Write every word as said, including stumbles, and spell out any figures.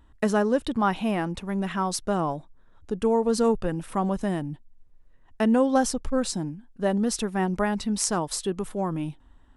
As I lifted my hand to ring the house bell, the door was opened from within, and no less a person than Mister Van Brandt himself stood before me.